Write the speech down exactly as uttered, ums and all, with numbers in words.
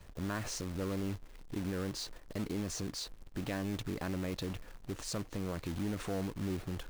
The mass of villainy, ignorance, and innocence began to be animated with something like a uniform movement